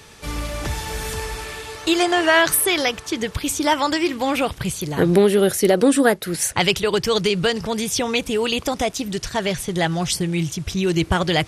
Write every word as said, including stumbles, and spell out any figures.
Il est neuf heures, c'est l'actu de Priscilla Vandeville. Bonjour Priscilla. Bonjour Ursula, bonjour à tous. Avec le retour des bonnes conditions météo, les tentatives de traversée de la Manche se multiplient au départ de la